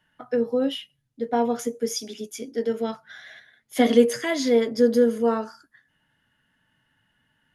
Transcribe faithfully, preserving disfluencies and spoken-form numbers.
Heureux de pas avoir cette possibilité, de devoir faire les trajets, de devoir